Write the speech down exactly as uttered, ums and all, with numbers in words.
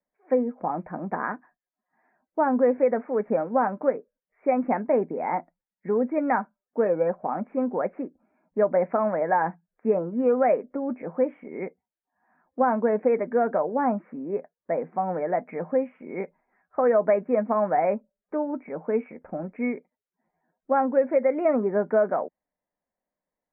飞黄腾达。万贵妃的父亲万贵先前被贬，如今呢贵为皇亲国戚，又被封为了锦衣卫都指挥使。万贵妃的哥哥万喜被封为了指挥使，后又被晋封为都指挥使同知。万贵妃的另一个哥哥